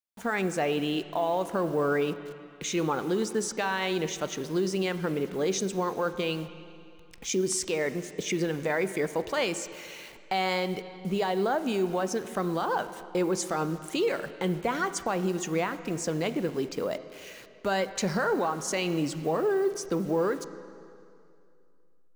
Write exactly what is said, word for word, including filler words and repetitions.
of her anxiety, all of her worry. She didn't want to lose this guy. You know, she felt she was losing him. Her manipulations weren't working. She was scared, and she was in a very fearful place. And the I love you wasn't from love. It was from fear. And that's why he was reacting so negatively to it. But to her, while I'm saying these words, the words